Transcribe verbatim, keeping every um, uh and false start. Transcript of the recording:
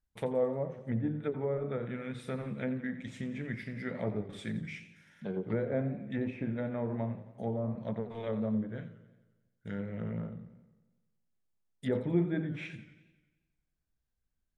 adalar var. Midilli de bu arada Yunanistan'ın en büyük ikinci mi üçüncü adasıymış. Evet. Ve en yeşil, en orman olan adalardan biri. Ee, yapılır dedik.